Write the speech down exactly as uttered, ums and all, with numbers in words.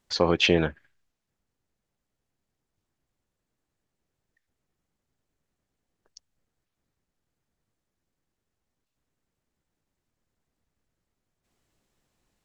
Sua rotina?